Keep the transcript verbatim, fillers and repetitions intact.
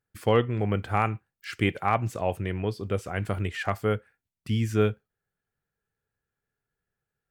Folgen momentan spät abends aufnehmen muss und das einfach nicht schaffe, diese